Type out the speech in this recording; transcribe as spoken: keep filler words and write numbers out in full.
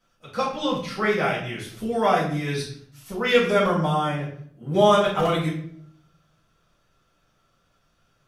A couple of trade ideas, four ideas, three of them are mine. One, I want to give